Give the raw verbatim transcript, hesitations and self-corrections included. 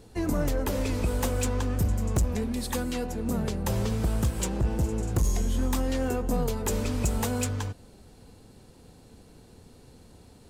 Моя милая, вернись ко мне, ты моя милая, ты же моя половина.